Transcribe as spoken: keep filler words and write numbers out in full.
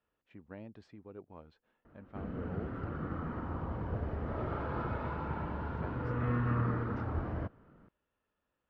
She ran to see what it was and found her old friend.